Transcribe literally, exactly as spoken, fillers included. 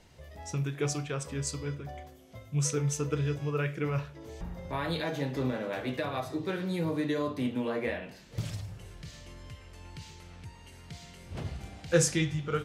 jsem teďka součástí sobě, tak musím se držet modré krve. Páni a gentlemanové, vítám vás u prvního video týdnu legend. S K T proti